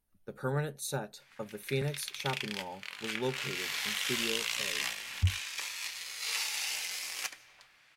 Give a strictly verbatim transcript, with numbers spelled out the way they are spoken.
The permanent set of the Phoenix Shopping Mall was located in Studio A.